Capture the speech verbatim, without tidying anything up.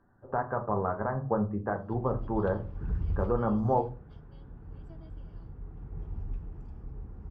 destaca per la gran quantitat d'obertures que donen molt